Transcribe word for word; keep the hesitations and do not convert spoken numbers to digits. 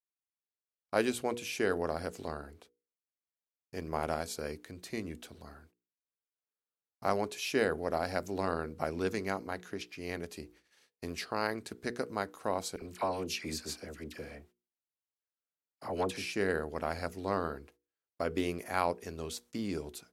I just want to share what I have learned, and might I say, continue to learn. I want to share what I have learned by living out my Christianity and trying to pick up my cross and follow Jesus every day. I want to share what I have learned by being out in those fields